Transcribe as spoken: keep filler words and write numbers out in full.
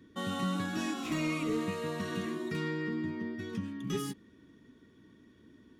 Lubricated.